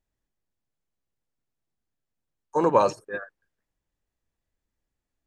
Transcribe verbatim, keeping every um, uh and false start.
Konu bazlı yani.